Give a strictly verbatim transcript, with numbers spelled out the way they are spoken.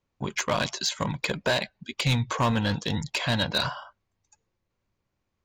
which writers from Quebec became prominent in Canada.